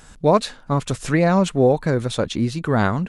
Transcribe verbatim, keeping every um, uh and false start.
What? After three hours' walk over such easy ground?